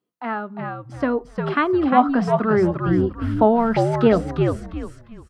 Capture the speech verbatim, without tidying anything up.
Um, so, so can you walk us through the four skills